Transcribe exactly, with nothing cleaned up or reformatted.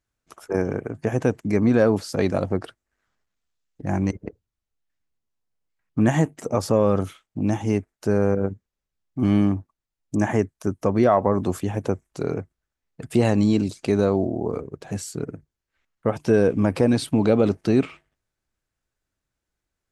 في في حتت جميلة أوي في الصعيد على فكرة. يعني من ناحية آثار، من ناحية آه، مم، من ناحية الطبيعة برضو في حتت آه، فيها نيل كده و- وتحس. رحت مكان اسمه جبل الطير.